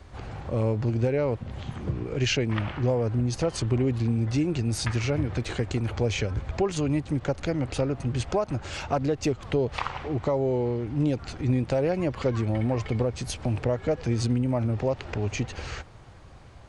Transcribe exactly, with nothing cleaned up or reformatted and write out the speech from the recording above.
благодаря вот решению главы администрации были выделены деньги на содержание вот этих хоккейных площадок. Пользование этими катками абсолютно бесплатно, а для тех, кто, у кого нет инвентаря необходимого, может обратиться в пункт проката и за минимальную плату получить